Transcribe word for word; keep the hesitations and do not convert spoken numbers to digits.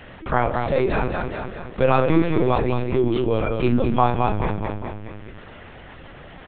proud to say that, but I do feel like these rules were in my mind.